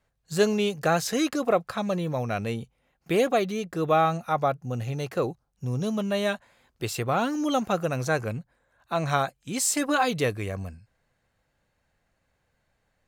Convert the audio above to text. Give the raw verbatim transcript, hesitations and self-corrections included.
जोंनि गासै गोब्राब खामानि मावनानै बे बायदि गोबां आबाद मोनहैनायखौ नुनो मोन्नाया बेसेबां मुलाम्फा गोनां जागोन, आंहा इसेबो आइडिया गैयामोन!